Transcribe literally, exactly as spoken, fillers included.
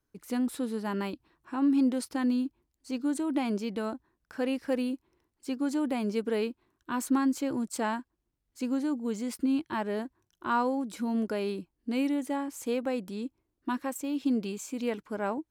जों सुजुजानाय हम हिंदुस्तानी जिगुजौ दाइनजिद', खरी खरी जिगुजौ दाइनजिब्रै, आसमान से ऊंचा जिगुजौ गुजिस्नि आरो आओ झूम गाए नैरोजा से बायदि माखासे हिन्दी सिरियालफोराव।